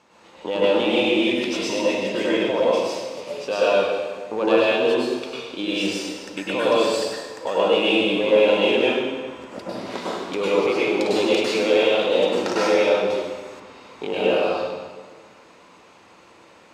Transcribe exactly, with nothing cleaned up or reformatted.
Now, now you need to just connect three points. So what happens is, because I need you around the middle, your people will connect you around and around, you know,